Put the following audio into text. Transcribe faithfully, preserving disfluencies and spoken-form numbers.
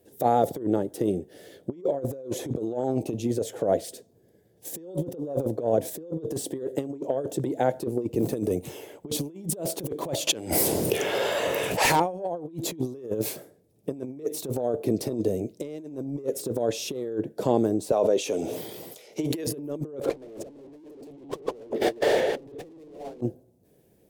five through nineteen. We are those who belong to Jesus Christ, filled with the love of God, filled with the Spirit, and we are to be actively contending, which leads us to the question, how are we to live in the midst of our contending and in the midst of our shared common salvation? He gives a number of commands. I'm going to read them to you quickly. Depending on